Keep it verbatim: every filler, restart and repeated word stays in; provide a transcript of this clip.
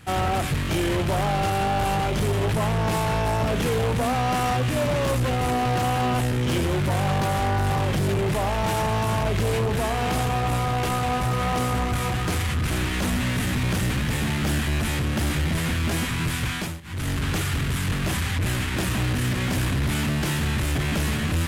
Jeová, Jeová, Jeová, Jeová, Jeová, Jeová, Jeová.